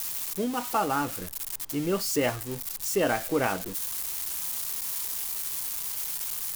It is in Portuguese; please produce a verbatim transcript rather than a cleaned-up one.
uma palavra, e meu servo será curado.